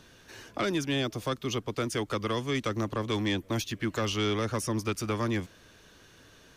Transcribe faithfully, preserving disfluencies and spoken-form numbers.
Ale nie zmienia to faktu, że potencjał kadrowy i tak naprawdę umiejętności piłkarzy Lecha są zdecydowanie